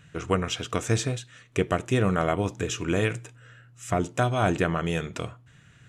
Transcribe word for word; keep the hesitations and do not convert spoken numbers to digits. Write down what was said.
Los buenos escoceses, que partieron a la voz de su laird, faltaba al llamamiento.